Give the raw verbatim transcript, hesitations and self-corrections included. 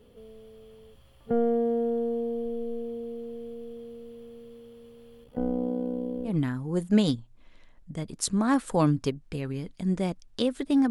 Now with me, that it's my formative period and that everything